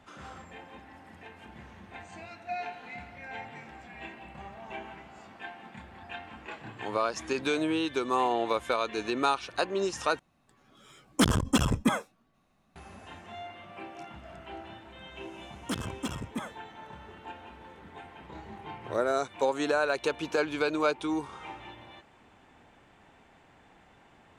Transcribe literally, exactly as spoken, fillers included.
On va rester de nuit, demain on va faire des démarches administratives. Voilà, Port Vila, la capitale du Vanuatu.